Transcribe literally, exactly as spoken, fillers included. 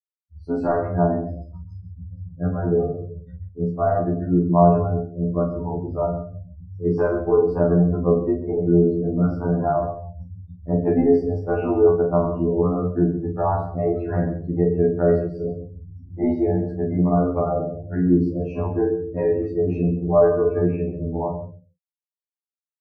sociais é maior. Inspired the truth, marginalized and flexible design. A seven forty-seven provoked the changes in less than an hour. Amphibious and special wheel technology will prove the cross may train to get to a crisis zone. These units can be modified for use as shelter, energy stations, water filtration, and more.